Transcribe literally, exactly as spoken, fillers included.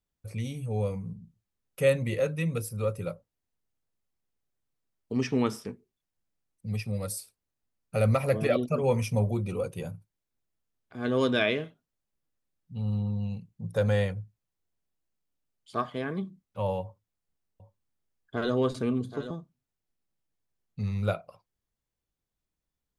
ليه هو كان بيقدم بس دلوقتي لا. ومش ممثل. ومش ممثل. هلمح لك ليه اكتر، وهل هو مش موجود دلوقتي يعني. هل هو داعية؟ مم... تمام. صح يعني. اه. هل هو سمير مصطفى؟ مم... لا.